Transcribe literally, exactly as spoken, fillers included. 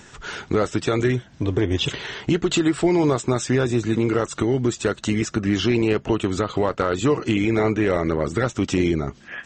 Здравствуйте, Андрей. Добрый вечер. И по телефону у нас на связи из Ленинградской области активистка движения против захвата озер Ирина Андрианова. Здравствуйте, Ирина.